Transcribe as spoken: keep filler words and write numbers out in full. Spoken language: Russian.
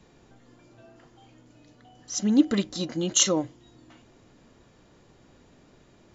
смени прикид ниче